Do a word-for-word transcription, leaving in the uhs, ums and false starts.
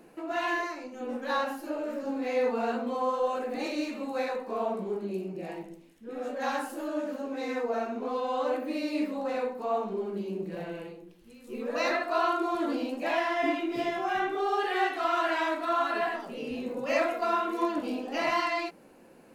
Vem nos braços do meu amor, vivo eu como ninguém. Nos braços do meu amor, vivo eu como ninguém. Vivo eu como ninguém, meu amor, agora, agora. Vivo eu como ninguém.